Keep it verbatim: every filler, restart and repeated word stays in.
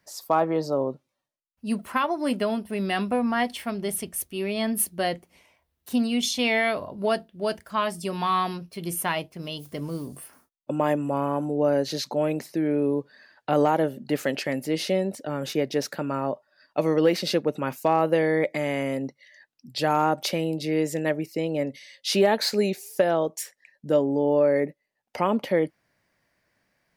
It's five years old. You probably don't remember much from this experience, but can you share what, what caused your mom to decide to make the move? My mom was just going through a lot of different transitions. Um, she had just come out of a relationship with my father and job changes and everything. And she actually felt the Lord prompt her.